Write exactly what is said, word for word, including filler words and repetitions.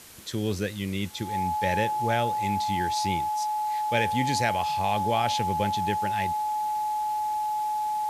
tools that you need to embed it well into your scenes. But if you just have a hogwash of a bunch of different ideas,